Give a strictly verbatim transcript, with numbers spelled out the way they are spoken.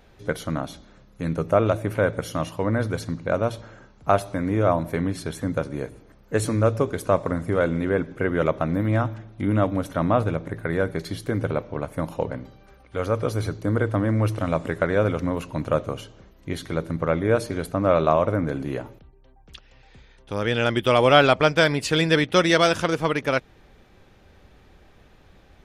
personas y en total la cifra de personas jóvenes desempleadas ha ascendido a once mil seiscientos diez. Es un dato que está por encima del nivel previo a la pandemia y una muestra más de la precariedad que existe entre la población joven. Los datos de septiembre también muestran la precariedad de los nuevos contratos, y es que la temporalidad sigue estando a la orden del día. Todavía en el ámbito laboral, la planta de Michelin de Vitoria va a dejar de fabricar